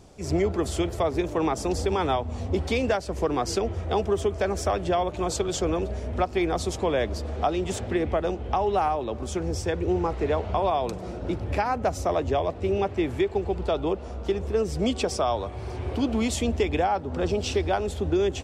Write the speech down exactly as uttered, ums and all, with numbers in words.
dez mil professores fazendo formação semanal. E quem dá essa formação é um professor que está na sala de aula que nós selecionamos para treinar seus colegas. Além disso, preparamos aula-aula. O professor recebe um material aula-aula. E cada sala de aula tem uma T V com computador que ele transmite essa aula. Tudo isso integrado para a gente chegar no estudante.